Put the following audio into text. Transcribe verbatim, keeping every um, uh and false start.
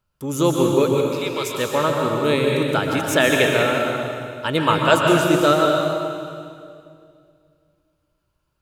तुजो भुरगो इतलीं मस्तेपणां करूनय तूं ताजीच सायड घेता, आनी म्हाकाच दोश दिता?